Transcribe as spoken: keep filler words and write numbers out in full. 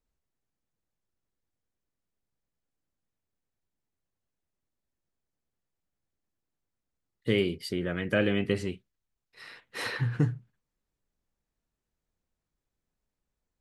Sí, sí, lamentablemente sí.